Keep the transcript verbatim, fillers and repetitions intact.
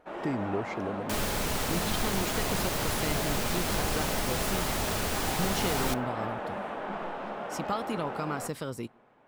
טעימו של עולמי. יש לנו שתי כוסות קפה, נקי חזק ועושה, כמו שאלוהים ברא אותו. סיפרתי לו כמה הספר הזה